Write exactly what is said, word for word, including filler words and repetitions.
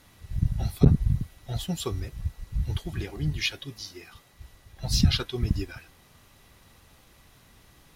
Enfin, en son sommet, on trouve les ruines du château d'Hyères, ancien château médiéval.